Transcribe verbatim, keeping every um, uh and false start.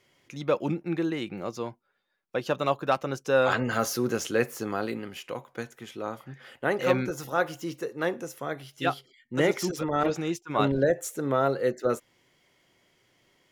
lieber unten gelegen. Also, weil ich habe dann auch gedacht, dann ist der. Wann hast du das letzte Mal in einem Stockbett geschlafen? Nein, komm, ähm, das frage ich dich. Nein, das frage ich dich ja, nächstes Mal. Das nächste Mal. Zum letzten Mal etwas.